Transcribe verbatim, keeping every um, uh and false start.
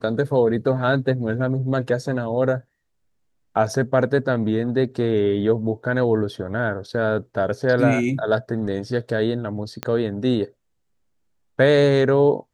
cantantes favoritos antes no es la misma que hacen ahora, hace parte también de que ellos buscan evolucionar, o sea, adaptarse a la- Sí, a las tendencias que hay en la música hoy en día. Pero